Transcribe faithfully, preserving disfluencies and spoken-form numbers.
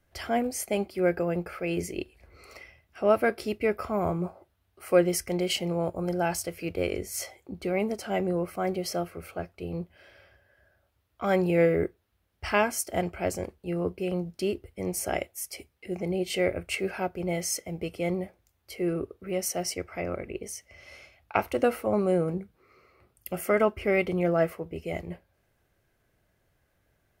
times think you are going crazy. However, keep your calm, for this condition will only last a few days. During the time, you will find yourself reflecting on your past and present. You will gain deep insights to the nature of true happiness and begin to reassess your priorities. After the full moon, a fertile period in your life will begin.